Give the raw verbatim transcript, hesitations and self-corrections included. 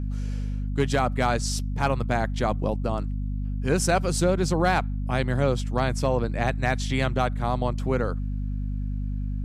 Good job, guys. Pat on the back. Job well done. This episode is a wrap. I am your host, Ryan Sullivan, at nats g m dot com on Twitter.